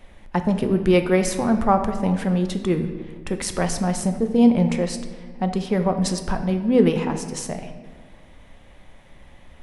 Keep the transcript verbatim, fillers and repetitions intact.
I think it would be a graceful and proper thing for me to do, to express my sympathy and interest, and to hear what Missus Putney really has to say.